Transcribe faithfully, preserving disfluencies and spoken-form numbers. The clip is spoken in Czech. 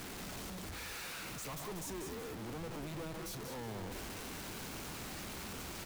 Slávko, my si budeme povídat o